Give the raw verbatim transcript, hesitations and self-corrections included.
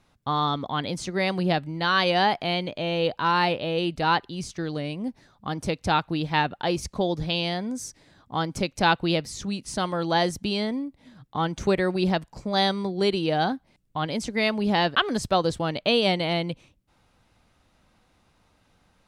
Um, on Instagram, we have Naya, N A I A dot Easterling. On TikTok, we have Ice Cold Hands. On TikTok, we have Sweet Summer Lesbian. On Twitter, we have Clem Lydia. On Instagram, we have, I'm going to spell this one, A N N